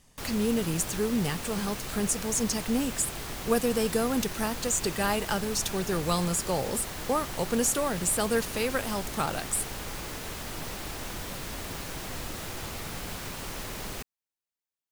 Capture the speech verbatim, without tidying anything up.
communities through natural health principles and techniques. Whether they go into practice to guide others toward their wellness goals or open a store to sell their favorite health products.